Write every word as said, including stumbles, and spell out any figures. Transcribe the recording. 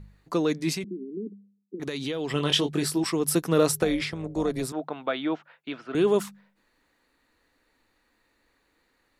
Около десяти минут, когда я уже начал прислушиваться к нарастающим в городе звукам боев и взрывов,